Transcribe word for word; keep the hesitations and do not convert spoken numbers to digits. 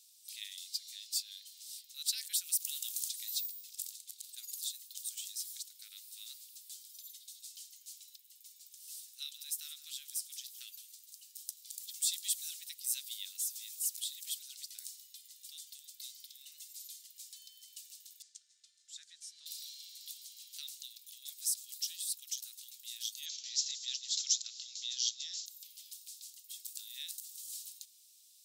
Okej, okay, czekajcie. No trzeba jakoś rozplanować, czekajcie. Teoretycznie tu coś jest, jakaś taka rampa. A, bo to jest ta rampa, żeby wyskoczyć tam. Czyli musielibyśmy zrobić taki zawijas, więc musielibyśmy zrobić tak. To tu, to tu. Przebiec to tu, tu, tam dookoła, wyskoczyć, wskoczyć na tą bieżnię, później z tej bieżni wskoczyć na tą bieżnię. Mi się wydaje.